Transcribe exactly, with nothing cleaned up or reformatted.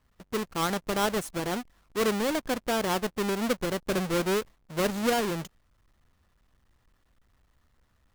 காணப்படாத ஸ்வரம் ஒரு மேலகர்த்தா ராகத்திலிருந்து பெறப்படும் போது வர்ஜியா என்று